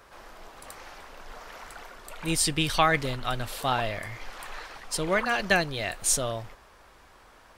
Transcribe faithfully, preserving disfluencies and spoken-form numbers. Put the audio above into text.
needs to be hardened on a fire. So we're not done yet. So